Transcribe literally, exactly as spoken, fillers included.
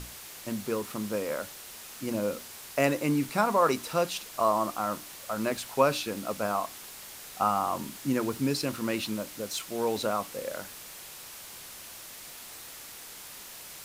and build from there, you know. And and you've kind of already touched on our, our next question about, um, you know, with misinformation that, that swirls out there.